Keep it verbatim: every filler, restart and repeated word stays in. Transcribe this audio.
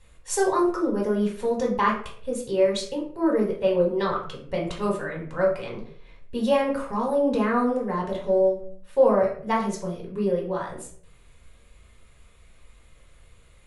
So Uncle Wiggily folded back his ears in order that they would not get bent over and broken, began crawling down the rabbit hole, for that is what it really was.